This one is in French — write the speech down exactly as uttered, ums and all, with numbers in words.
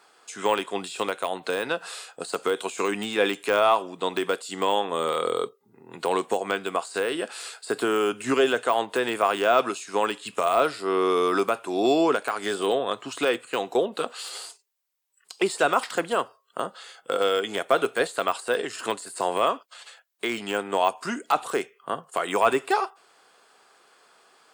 suivant les conditions de la quarantaine. Ça peut être sur une île à l'écart ou dans des bâtiments euh, dans le port même de Marseille. Cette euh, durée de la quarantaine est variable suivant l'équipage, euh, le bateau, la cargaison, hein, tout cela est pris en compte. Et cela marche très bien. Hein. Euh, il n'y a pas de peste à Marseille jusqu'en dix-sept cent vingt, et il n'y en aura plus après. Hein. Enfin, il y aura des cas,